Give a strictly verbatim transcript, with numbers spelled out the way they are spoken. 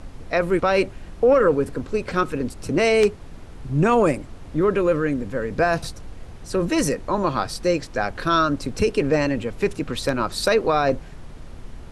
every bite. Order with complete confidence today, knowing you're delivering the very best. So visit omaha steaks dot com to take advantage of fifty percent off site-wide